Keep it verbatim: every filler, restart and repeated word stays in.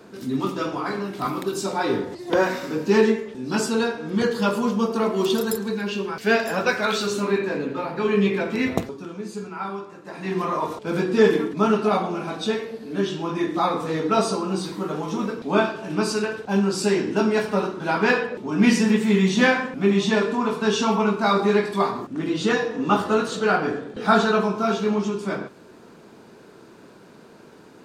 لمده معينه تاع مده سبع ايام، فبالتالي المساله ما تخافوش ما تضربوش، هذاك كيف نعيشوا معاه. فهذاك علاش اصريت انا البارح قالوا لي نيجاتيف، قلت لهم لازم نعاود التحليل مره اخرى، فبالتالي ما نترعبوا من حد شيء، نجم هذه تعرض في بلاصه والناس كلها موجوده، والمساله انه السيد لم يختلط بالعباد، والميزه اللي فيه اللي جاء من اللي جاء طول خدا الشومبر نتاعو ديريكت وحده، من اللي جاء ما اختلطش بالعباد، الحاجه الافونتاج اللي موجود فيها.